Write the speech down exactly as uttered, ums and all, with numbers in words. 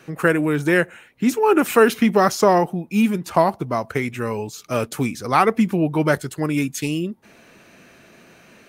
him credit where it's there. He's one of the first people I saw who even talked about Pedro's uh, tweets. A lot of people will go back to twenty eighteen